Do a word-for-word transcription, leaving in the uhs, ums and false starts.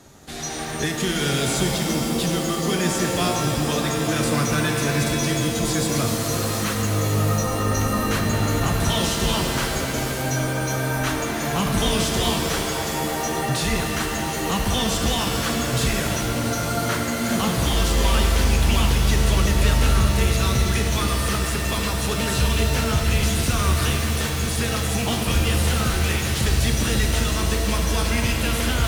Et que euh, ceux qui, qui ne me connaissaient pas vont pouvoir découvrir sur internet la descriptive de tous ces sons-là. Approche-toi. Approche-toi. Dire. Approche-toi. Dire. Approche-toi. Écoute-moi. Qui est devant les pertes ratés. J'arriverai pas la flamme, c'est pas ma faute. Mais j'en ai talé. Je suis cintré. Pousser la foule en venir cinglé. Je vais vibrer les cœurs avec ma voix militaire.